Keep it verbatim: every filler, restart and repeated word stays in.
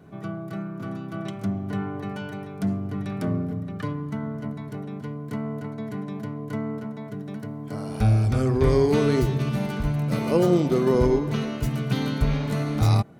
I'm a rolling along the road.